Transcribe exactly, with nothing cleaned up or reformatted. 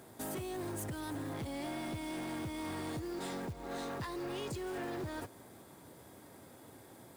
Feeling's gonna end. I need you to love.